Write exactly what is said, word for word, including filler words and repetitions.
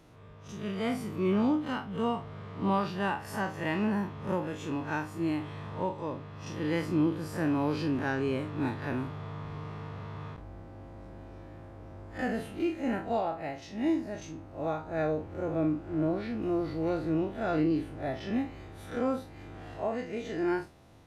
četrdeset minuta do možda sat vremena, probat ćemo kasnije oko četrdeset minuta sa nožem da li je mekano. Kada su tikve na pola pečene, znači ovako evo probam nožem, nož ulazi unutra ali nisu pečene, skroz ove dve će da nastavim